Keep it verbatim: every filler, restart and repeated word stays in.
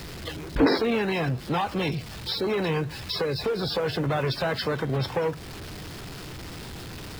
C N N, not me, C N N says his assertion about his tax record was, quote,